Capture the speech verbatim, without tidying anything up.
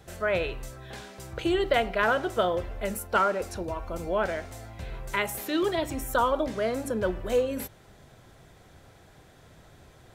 afraid. Peter then got on the boat and started to walk on water. As soon as he saw the winds and the waves